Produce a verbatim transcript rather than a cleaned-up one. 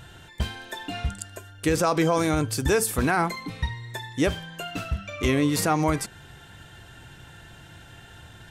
Guess I'll be holding on to this for now. Yep. Even you sound more.